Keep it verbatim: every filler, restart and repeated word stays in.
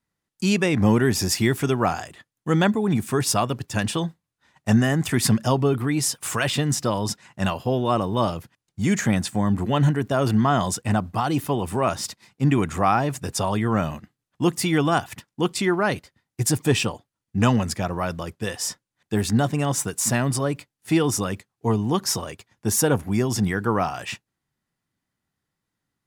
eBay Motors is here for the ride. Remember when you first saw the potential? And then through some elbow grease, fresh installs, and a whole lot of love, you transformed one hundred thousand miles and a body full of rust into a drive that's all your own. Look to your left. Look to your right. It's official. No one's got a ride like this. There's nothing else that sounds like, feels like, or looks like the set of wheels in your garage.